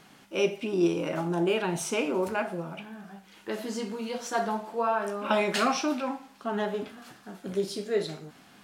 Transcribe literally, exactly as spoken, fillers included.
Et puis on allait rincer au lavoir. Ah, ouais. Elle faisait bouillir ça dans quoi alors? Un grand chaudron qu'on avait, des civeuses.